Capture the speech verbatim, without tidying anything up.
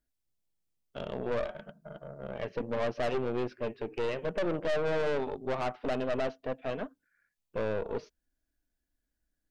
अ, वो अ, ऐसे बहुत सारी मूवीज कर चुके हैं, मतलब उनका वो वो हाथ फैलाने वाला स्टेप है ना, तो उस